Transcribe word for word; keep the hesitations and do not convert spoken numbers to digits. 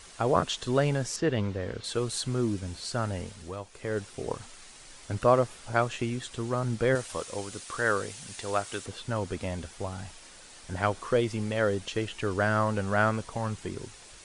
I watched Lena sitting there, so smooth and sunny, well cared for, and thought of how she used to run barefoot over the prairie until after the snow began to fly, and how Crazy Mary chased her round and round the cornfield,